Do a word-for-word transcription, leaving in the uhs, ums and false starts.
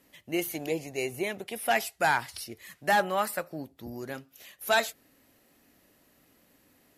nesse mês de dezembro, que faz parte da nossa cultura, faz